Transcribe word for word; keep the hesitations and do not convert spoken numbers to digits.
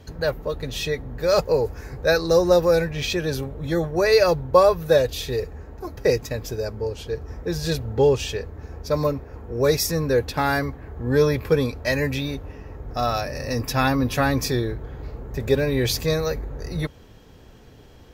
Let that fucking shit go. That low level energy shit is, you're way above that shit. Don't pay attention to that bullshit. It's just bullshit. Someone wasting their time, really putting energy uh, and time and trying to to get under your skin. Like you.